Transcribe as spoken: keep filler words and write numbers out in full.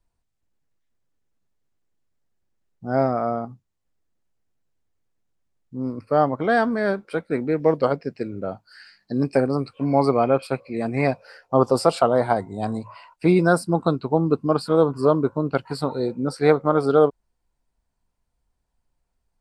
اه اه. مم، فاهمك. لا يا عم، هي بشكل كبير برضو حتة ال ان انت لازم تكون مواظب عليها بشكل، يعني هي ما بتأثرش على اي حاجة يعني. في ناس ممكن تكون بتمارس رياضة بانتظام، بيكون تركيزهم، الناس اللي هي بتمارس رياضة